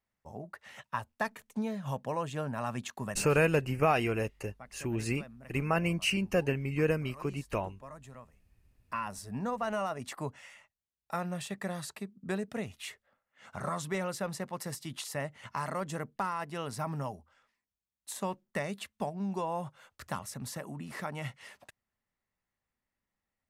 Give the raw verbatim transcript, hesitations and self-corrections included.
a taktně ho položil na lavičku vedle. Sorella di Violet, Susie, rimane incinta del migliore amico di Tom. A znova na lavičku. A naše krásky byly pryč. Rozběhl jsem se po cestičce a Roger pádil za mnou. Co teď, Pongo? Ptal jsem se udýchaně.